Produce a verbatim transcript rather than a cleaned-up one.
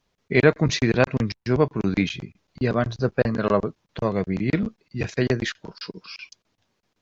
Era considerat un jove prodigi, i abans de prendre la toga viril ja feia discursos.